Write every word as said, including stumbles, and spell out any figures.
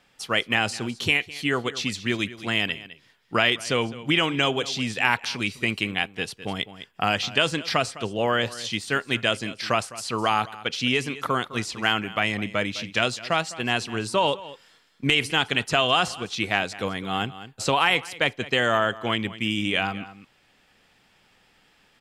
right now, so we can't hear what she's really planning. Right? So we don't know what she's actually thinking at this point. Uh, she doesn't trust Dolores. She certainly doesn't trust Serac, but she isn't currently surrounded by anybody she does trust. And as a result, Maeve's not going to tell us what she has going on. So I expect that there are going to be um,